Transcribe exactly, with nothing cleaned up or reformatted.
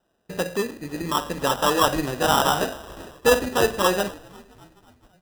सकते easily market जाता हुआ अभी नजर आ रहा है।